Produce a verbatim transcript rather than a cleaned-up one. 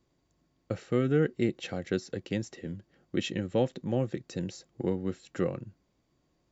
A further eight charges against him, which involved more victims, were withdrawn.